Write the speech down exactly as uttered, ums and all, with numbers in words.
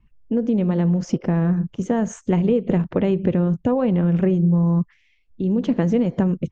No tiene mala música, quizás las letras por ahí, pero está bueno el ritmo. Y muchas canciones están,